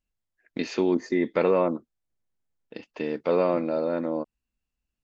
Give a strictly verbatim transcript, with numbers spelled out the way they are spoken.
Missouri, sí, perdón. Este, perdón, la verdad no.